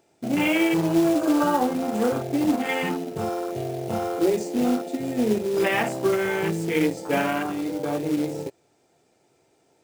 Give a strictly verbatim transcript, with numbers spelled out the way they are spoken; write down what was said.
Hanging along helping hand, listening to the last verse, his dying, but he said